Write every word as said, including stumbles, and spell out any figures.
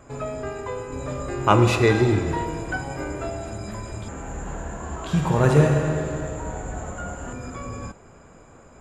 আমি সেলিম। কি করা যায়?